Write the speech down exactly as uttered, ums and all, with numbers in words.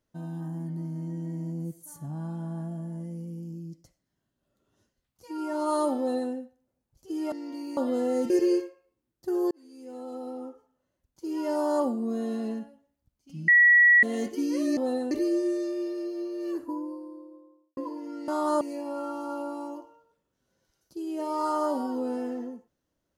Eine Zeit. Yahweh, Yahweh, du Yahweh, Yahweh, Yahweh,